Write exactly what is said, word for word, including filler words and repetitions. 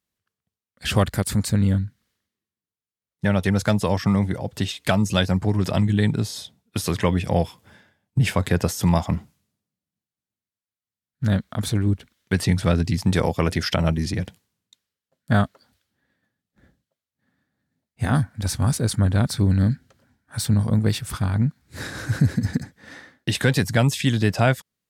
Shortcuts funktionieren. Ja, nachdem das Ganze auch schon irgendwie optisch ganz leicht an Pro Tools angelehnt ist, ist das, glaube ich, auch nicht verkehrt, das zu machen. Nee, absolut. Beziehungsweise die sind ja auch relativ standardisiert. Ja. Ja, das war's erstmal dazu, ne? Hast du noch irgendwelche Fragen? Ich könnte jetzt ganz viele Detailfragen